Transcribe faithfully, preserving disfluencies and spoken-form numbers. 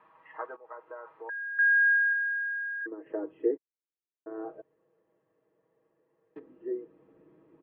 مشهد مقدس با مشهد شکل ویژه‌ای